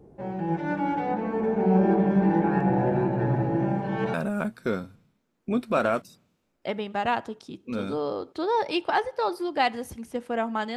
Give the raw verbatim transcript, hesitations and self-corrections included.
Caraca, muito barato. É bem barato aqui. É. Tudo, tudo, e quase todos os lugares assim que você for arrumar